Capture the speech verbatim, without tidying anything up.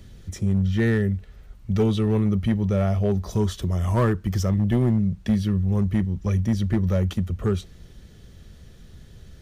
and Jaren, those are one of the people that I hold close to my heart because I'm doing, these are one people, like these are people that I keep the person.